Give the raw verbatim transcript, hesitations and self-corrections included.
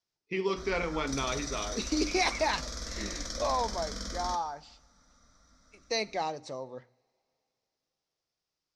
He looked at it and went, nah, he's all right. Yeah. Oh, my gosh. Thank God it's over.